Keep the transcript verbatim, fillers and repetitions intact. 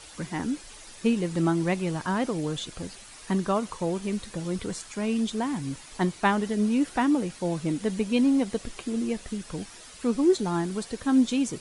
Abraham, he lived among regular idol worshippers, and God called him to go into a strange land and founded a new family for him, the beginning of the peculiar people through whose line was to come Jesus.